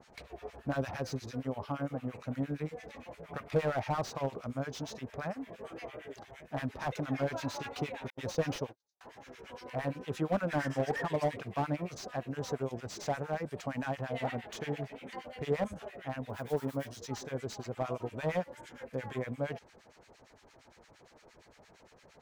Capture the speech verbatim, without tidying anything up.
know the hazards in your home and your community, prepare a household emergency plan, and pack an emergency kit with the essentials. And if you want to know more, come along to Bunnings at Noosaville this Saturday between eight a m and two p m and we'll have all the emergency services available there. There'll be emergency